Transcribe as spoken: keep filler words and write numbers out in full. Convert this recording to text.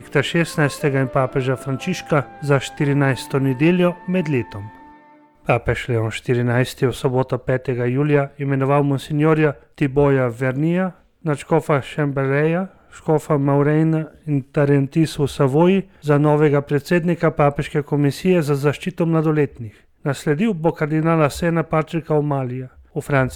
šestnajstega in papeža Frančiška za štirinajsto nedeljo med letom. Papež Leon štirinajsti je v soboto petega julija imenoval monsinjorja Thibaulta Vernija, nadškofa Chamberleya, škofa Maurejna in Tarentis v Savoji za novega predsednika papeške komisije za zaščito mladoletnih. Nasledil bo kardinala Sena Patricka O'Malleyja. V Franciji